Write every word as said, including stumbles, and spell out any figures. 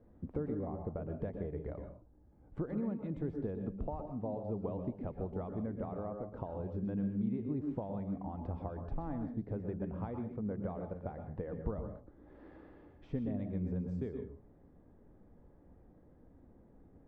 thirty Rock about a decade ago. For anyone interested, the plot involves a wealthy couple dropping their daughter off at college and then immediately falling onto hard times because they've been hiding from their daughter the fact that they are broke. Shenanigans ensue.